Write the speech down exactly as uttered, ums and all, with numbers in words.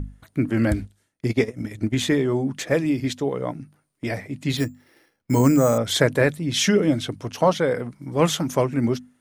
Den vil man ikke af med den. Vi ser jo utallige historier om, ja, i disse måneder Sadat i Syrien, som på trods af voldsom folkelig